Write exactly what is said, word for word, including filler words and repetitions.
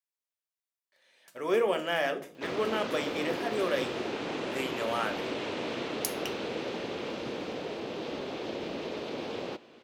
Rũũĩ rwa Nile nĩguo namba igĩrĩ harĩ ũraihu thĩinĩ wa thĩ.